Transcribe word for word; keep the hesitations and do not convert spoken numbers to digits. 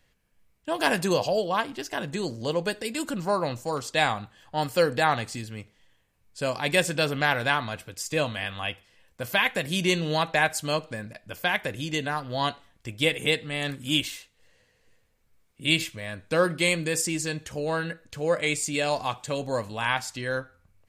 You don't got to do a whole lot. You just got to do a little bit. They do convert on first down, on third down, excuse me. So I guess it doesn't matter that much, but still, man, like, the fact that he didn't want that smoke, then the fact that he did not want to get hit, man, yeesh. Yeesh, man. Third game this season, torn, tore A C L October of last year.